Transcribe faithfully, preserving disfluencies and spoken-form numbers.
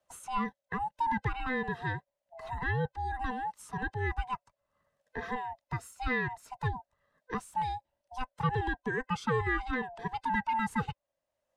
अस्य अन्तिमपरिणामः घृणापूर्णं समपादयत्। अहं तस्यां स्थितौ अस्मि यत्र मम पाकशालायां भवितुमपि न सहे।